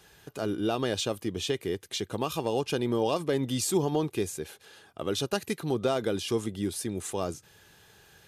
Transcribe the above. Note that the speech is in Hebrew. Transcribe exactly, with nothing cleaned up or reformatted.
על למה ישבתי בשקט, כשכמה חברות שאני מעורב בהן גייסו המון כסף, אבל שתקתי כמו דג על שווי גיוסים מופרז.